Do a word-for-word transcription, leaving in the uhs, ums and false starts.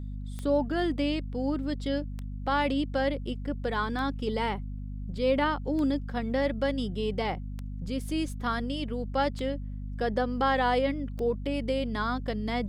सोगल दे पूर्व च प्हाड़ी पर इक पराना किला ऐ जेह्ड़ा हून खंडर बनी गेदा ऐ जिसी स्थानी रूपा च कदंबारायण कोटे दे नांऽ कन्नै